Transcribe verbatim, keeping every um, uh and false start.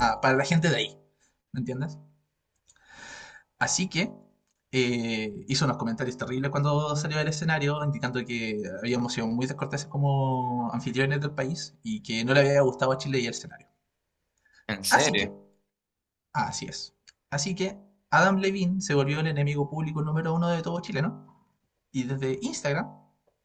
para la gente de ahí. ¿Me entiendes? Así que eh, hizo unos comentarios terribles cuando salió del escenario, indicando que habíamos sido muy descorteses como anfitriones del país y que no le había gustado a Chile y el escenario. ¿En Así que, serio? así es. Así que Adam Levine se volvió el enemigo público número uno de todo Chile, ¿no? Y desde Instagram